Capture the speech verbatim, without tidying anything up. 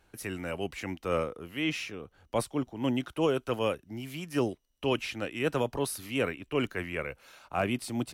в общем-то, вещь, поскольку, ну, никто этого не видел точно, и это вопрос веры, и только веры. А ведь